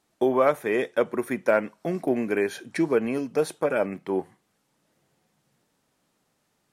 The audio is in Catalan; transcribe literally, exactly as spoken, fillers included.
Ho va fer aprofitant un congrés juvenil d'esperanto.